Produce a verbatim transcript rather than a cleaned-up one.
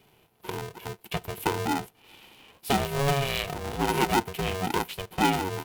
uh, a particular photo. So for me, when I have the opportunity to actually play